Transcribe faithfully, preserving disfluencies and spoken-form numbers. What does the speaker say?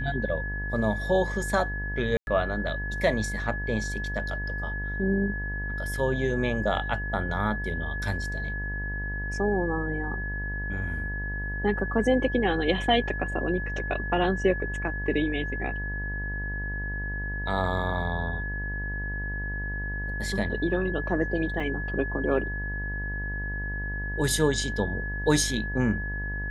なんだろう、この豊富さというかは、なんだろう、いかにして発展してきたかとか、うん、なんかそういう面があったんだなっていうのは感じたね。そうなんや。うん。なんか個人的にはあの野菜とかさ、お肉とかバランスよく使ってるイメージがある。あー、確かに。もっといろいろ食べてみたいな、トルコ料理。美味しい美味しいと思う。美味しい。うん。